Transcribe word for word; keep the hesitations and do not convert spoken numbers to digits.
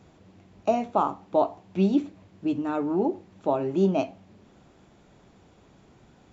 Effa bought Beef Vindaloo for Lynette